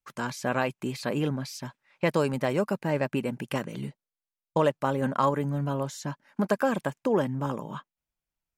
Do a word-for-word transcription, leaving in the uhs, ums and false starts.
puhtaassa raittiissa ilmassa ja toimita joka päivä pidempi kävely. Ole paljon auringonvalossa, mutta karta tulen valoa.